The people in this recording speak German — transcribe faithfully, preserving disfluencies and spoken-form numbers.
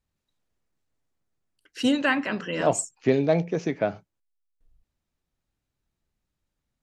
Vielen Dank, Andreas. Ja, vielen Dank, Jessica.